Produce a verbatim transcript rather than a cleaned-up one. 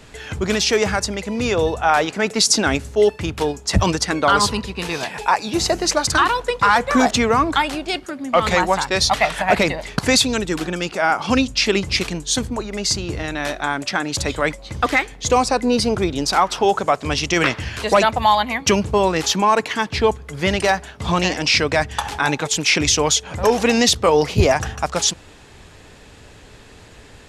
We're going to show you how to make a meal. Uh, you can make this tonight, four people, under ten dollars. I don't think you can do it. Uh, you said this last time? I don't think you I can do proved it. you wrong? Uh, you did prove me wrong Okay, last watch time. this. Okay, so how okay. do you do it? First thing we're going to do, we're going to make uh, honey chili chicken, something what you may see in a um, Chinese takeaway. Okay. Start adding these ingredients. I'll talk about them as you're doing it. Just right, dump them all in here? Dump all in. Tomato ketchup, vinegar, honey okay. and sugar, and I've got some chili sauce. Okay. Over in this bowl here, I've got some